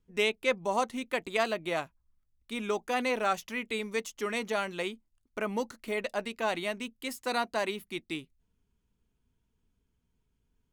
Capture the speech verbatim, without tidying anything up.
ਦੇਖ ਕੇ ਬਹੁਤ ਹੀ ਘਟੀਆ ਲੱਗਿਆ ਕਿ ਲੋਕਾਂ ਨੇ ਰਾਸ਼ਟਰੀ ਟੀਮ ਵਿੱਚ ਚੁਣੇ ਜਾਣ ਲਈ ਪ੍ਰਮੁੱਖ ਖੇਡ ਅਧਿਕਾਰੀਆਂ ਦੀ ਕਿਸ ਤਰ੍ਹਾਂ ਤਾਰੀਫ਼ ਕੀਤੀ।